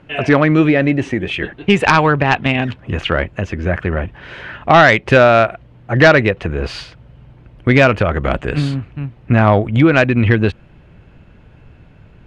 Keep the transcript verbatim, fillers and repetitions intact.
That's the only movie I need to see this year. He's our Batman. That's right. That's exactly right. All right. Uh, I got to get to this. We got to talk about this. Mm-hmm. Now, you and I didn't hear this